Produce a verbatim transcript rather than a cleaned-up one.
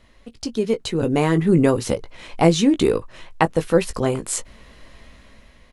to give it to a man who knows it, as you do, at the first glance.